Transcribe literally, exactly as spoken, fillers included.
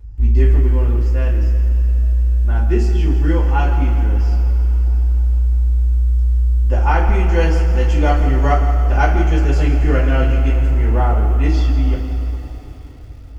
Be different, we're going to do status. Now this is your real I P address. The I P address that you got from your router, the I P address that's on your computer right now, you're getting from your router. This should be your